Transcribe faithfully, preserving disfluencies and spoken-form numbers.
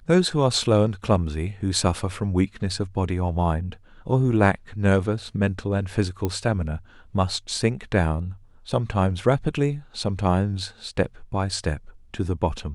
Those who are slow and clumsy, who suffer from weakness of body or mind, or who lack nervous, mental, and physical stamina, must sink down, sometimes rapidly, sometimes step by step, to the bottom.